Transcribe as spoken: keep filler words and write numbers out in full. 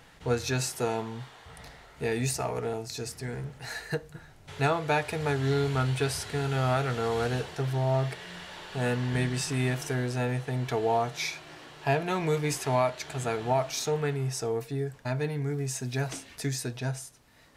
was just, um, yeah, you saw what I was just doing. Now I'm back in my room. I'm just gonna, I don't know, edit the vlog and maybe see if there's anything to watch. I have no movies to watch because I've watched so many, so if you have any movies suggest to suggest,